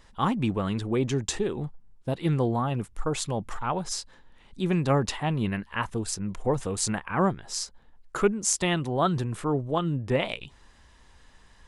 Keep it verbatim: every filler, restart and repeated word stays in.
I'd be willing to wager, too, that in the line of personal prowess, even D'Artagnan and Athos and Porthos and Aramis couldn't stand London for one day.